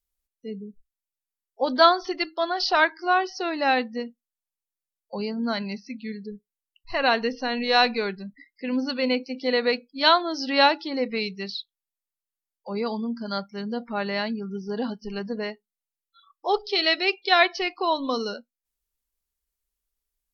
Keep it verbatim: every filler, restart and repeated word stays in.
dedi. O dans edip bana şarkılar söylerdi. Oya'nın annesi güldü. Herhalde sen rüya gördün. Kırmızı benekli kelebek yalnız rüya kelebeğidir. Oya onun kanatlarında parlayan yıldızları hatırladı ve o kelebek gerçek olmalı